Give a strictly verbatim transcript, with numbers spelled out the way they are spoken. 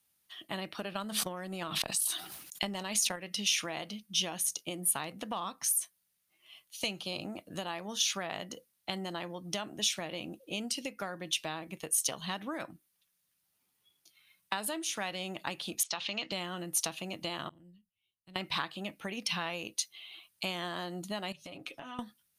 and I put it on the floor in the office. And then I started to shred just inside the box, thinking that I will shred and then I will dump the shredding into the garbage bag that still had room. As I'm shredding, I keep stuffing it down and stuffing it down, and I'm packing it pretty tight. And then I think, oh,